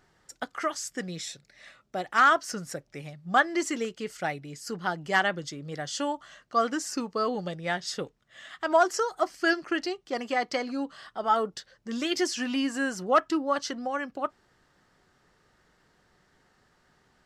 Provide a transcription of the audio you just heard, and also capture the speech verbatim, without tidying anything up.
Across the nation पर आप सुन सकते हैं मंडे से लेके फ्राइडे सुबह ग्यारह बजे मेरा show called the super वुमनिया show. I'm also a film critic, यानी कि I tell you about the latest releases, what to watch and more important